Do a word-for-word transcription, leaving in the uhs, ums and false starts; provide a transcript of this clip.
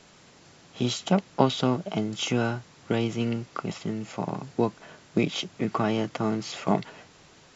his job also ensures raising for work which requires from